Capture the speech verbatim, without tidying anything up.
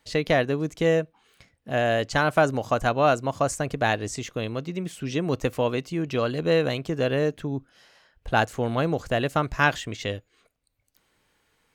شیر کرده بود که چند نفر از مخاطبا از ما خواستن که بررسیش کنیم. ما دیدیم سوژه متفاوتی و جالبه و اینکه داره تو پلتفرم‌های مختلف هم پخش میشه.